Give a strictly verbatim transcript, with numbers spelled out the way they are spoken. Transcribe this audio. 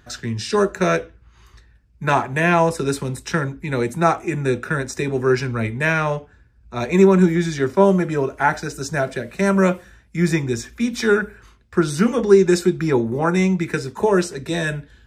Screen shortcut, not now. So this one's turned, you know, it's not in the current stable version right now. Uh, anyone who uses your phone may be able to access the Snapchat camera using this feature. Presumably this would be a warning because, of course, again,